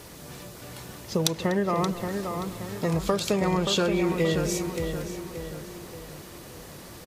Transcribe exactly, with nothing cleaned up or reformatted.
So we'll turn it on, turn it on, and the first thing I want to show you is